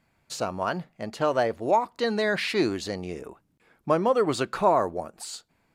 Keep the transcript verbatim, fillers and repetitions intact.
someone until they've walked in their shoes in you. My mother was a car once.